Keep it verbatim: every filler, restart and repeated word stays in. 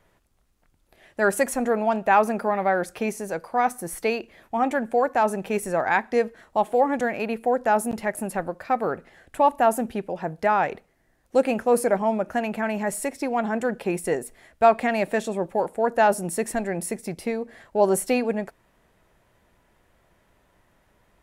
There are six hundred one thousand coronavirus cases across the state. one hundred four thousand cases are active, while four hundred eighty-four thousand Texans have recovered. twelve thousand people have died. Looking closer to home, McLennan County has six thousand one hundred cases. Bell County officials report four thousand six hundred sixty-two, while the state would